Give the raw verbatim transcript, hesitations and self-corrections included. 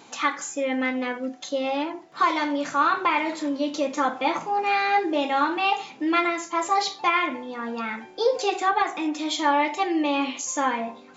تقصیر من نبود که. حالا میخوام براتون یک کتاب بخونم به نام من از پسش برمیآیم. این کتاب از انتشارات مهرساه.